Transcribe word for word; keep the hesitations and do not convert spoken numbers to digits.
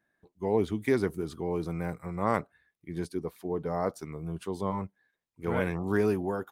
goalies, who cares if there's goalies in net or not? You just do the four dots in the neutral zone, go right in and really work